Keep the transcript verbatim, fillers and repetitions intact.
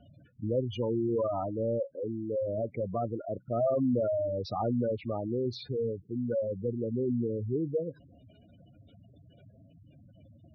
نرجع على هكا بعض الأرقام سعلنا إيش معناش في البرلمان هذا.